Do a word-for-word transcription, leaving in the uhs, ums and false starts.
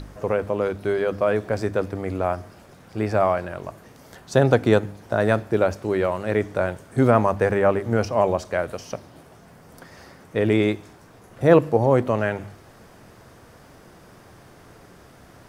Tureita löytyy, jota ei ole käsitelty millään lisäaineella. Sen takia tämä jättiläistuija on erittäin hyvä materiaali myös allaskäytössä. Eli helppohoitoinen,